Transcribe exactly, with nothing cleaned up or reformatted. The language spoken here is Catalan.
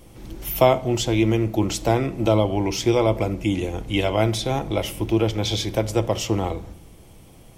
Fa un seguiment constant de l'evolució de la plantilla i avança les futures necessitats de personal.